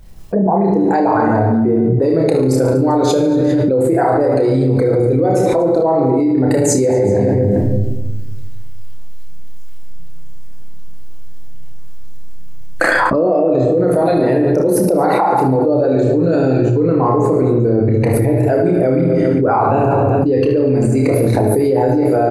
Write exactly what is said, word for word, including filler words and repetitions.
معاملة القلعة يعني دايما كانوا بيستخدموه علشان لو في أعداء جايين وكده، بس دلوقتي اتحول طبعا لإيه لمكان سياحي يعني. اه اه لشبونه فعلا يعني انت بص انت معاك حق في الموضوع ده. لشبونه لشبونه معروفه بالكافيهات قوي قوي وقعدات هاديه كده ومزيكا في الخلفيه هاديه.